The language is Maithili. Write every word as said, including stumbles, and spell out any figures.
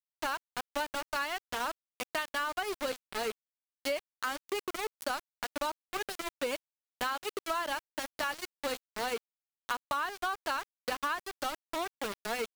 अथवा नौकायन नाम एकटा नावहि होइत अछि जे आंशिक रूप सँ अथवा पूर्ण रूपेण नाविक द्वारा संचालित होइत अछि आ पाल नौका जहाज सँ छोट होइत अछि।